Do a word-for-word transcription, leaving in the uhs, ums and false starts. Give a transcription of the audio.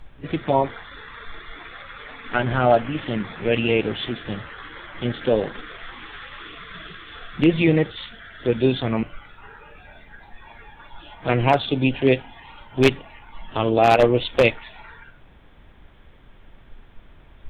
emergency pump and have a decent radiator system installed. These units produce an and has to be treated with a lot of respect.